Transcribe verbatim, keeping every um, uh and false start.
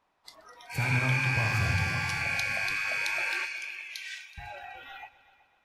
Timeout Buffer.